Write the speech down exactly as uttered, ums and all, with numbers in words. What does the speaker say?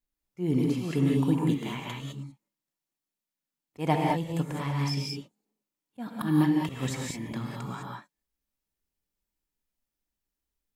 Tyynyt juuri niin kuin pitääkin. Vedä peitto päällesi ja anna kehosi rentoutua.